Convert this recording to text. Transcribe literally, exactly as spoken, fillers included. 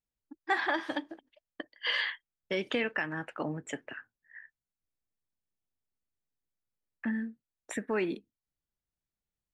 えいけるかなとか思っちゃった。うん。すごい